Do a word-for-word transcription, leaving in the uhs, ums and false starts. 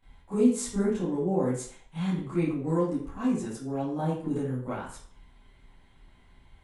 Great spiritual rewards and great worldly prizes were alike within her grasp.